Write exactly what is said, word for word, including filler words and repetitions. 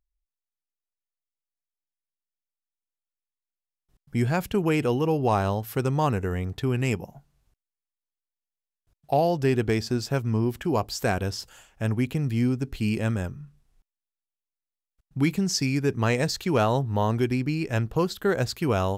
You have to wait a little while for the monitoring to enable. All databases have moved to up status, and we can view the P M M. We can see that MySQL, MongoDB, and PostgreSQL